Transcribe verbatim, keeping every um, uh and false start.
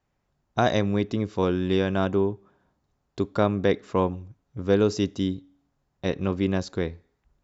I am waiting for Leonardo to come back from Velocity at Novena Square